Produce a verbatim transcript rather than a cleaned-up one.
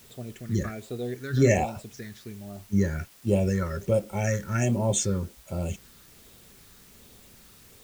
twenty twenty-five. Yeah. So they're they're going to yeah. spend substantially more. Yeah, yeah, they are. But I I am also uh,